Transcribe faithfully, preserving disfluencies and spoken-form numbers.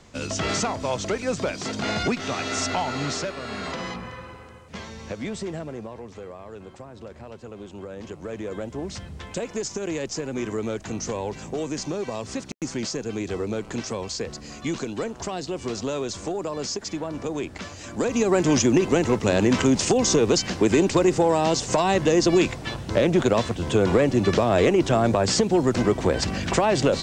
South Australia's best. Weeknights on seven. Have you seen how many models there are in the Chrysler colour television range of radio rentals? Take this thirty-eight centimetre remote control or this mobile fifty-three centimetre remote control set. You can rent Chrysler for as low as four dollars sixty-one per week. Radio Rental's unique rental plan includes full service within twenty-four hours, five days a week. And you can offer to turn rent into buy any time by simple written request. Chrysler,